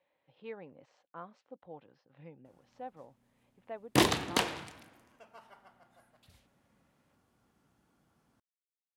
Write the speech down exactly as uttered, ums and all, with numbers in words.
Hearing this, asked the porters, of whom there were several, if they would be silent.